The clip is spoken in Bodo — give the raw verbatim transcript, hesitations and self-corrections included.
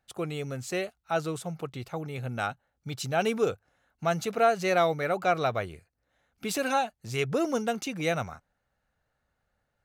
इउनेस्क'नि मोनसे आजौ-सम्फथि थावनि होन्ना मिथिनानैबो मानसिफ्रा जेराव-मेराव गारलाबायो! बिसोरहा जेबो मोनदांथि गैया नामा?